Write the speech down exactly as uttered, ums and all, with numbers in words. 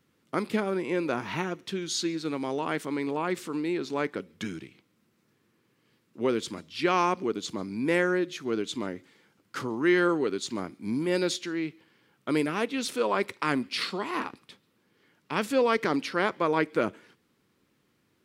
I'm counting in the have-to season of my life. I mean, life for me is like a duty. Whether it's my job, whether it's my marriage, whether it's my career, whether it's my ministry. I mean, I just feel like I'm trapped. I feel like I'm trapped by like the